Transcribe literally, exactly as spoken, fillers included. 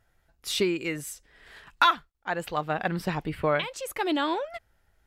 She is, ah, I just love her and I'm so happy for her. And she's coming on.